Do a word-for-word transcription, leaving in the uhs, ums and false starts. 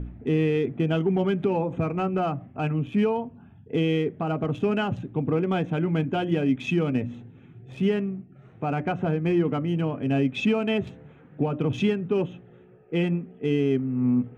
eh, que en algún momento Fernanda anunció eh, para personas con problemas de salud mental y adicciones. cien para casas de medio camino en adicciones, cuatrocientos en eh,